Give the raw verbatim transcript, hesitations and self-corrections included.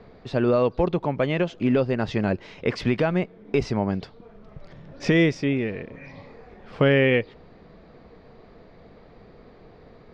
saludado por tus compañeros y los de Nacional. Explícame ese momento. Sí, sí, eh, fue...